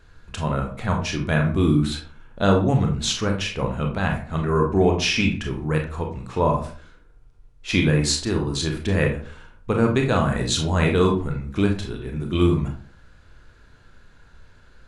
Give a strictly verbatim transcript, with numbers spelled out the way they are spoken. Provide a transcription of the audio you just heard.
On a couch of bamboos, a woman stretched on her back under a broad sheet of red cotton cloth. She lay still as if dead, but her big eyes, wide open, glittered in the gloom.